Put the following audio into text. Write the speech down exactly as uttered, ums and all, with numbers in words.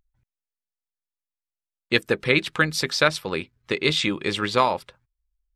If the page prints successfully, the issue is resolved.